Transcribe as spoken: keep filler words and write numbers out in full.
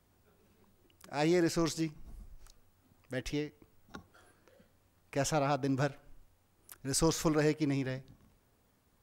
आइए रिसोर्स जी, बैठिए। कैसा रहा दिन भर? रिसोर्सफुल रहे कि नहीं रहे?